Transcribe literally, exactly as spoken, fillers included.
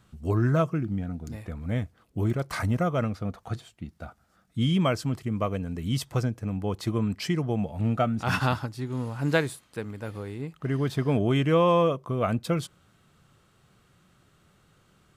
몰락을 의미하는 거기 네. 때문에 오히려 단일화 가능성이 더 커질 수도 있다. 이 말씀을 드린 바가 있는데 이십 퍼센트는 뭐 지금 추이로 보면 언감생. 아, 지금 한 자릿수입니다 거의. 그리고 지금 오히려 그 안철수